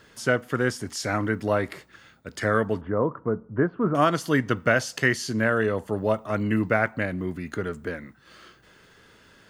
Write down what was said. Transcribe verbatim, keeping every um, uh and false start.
Except for this, it sounded like a terrible joke, but this was honestly the best case scenario for what a new Batman movie could have been.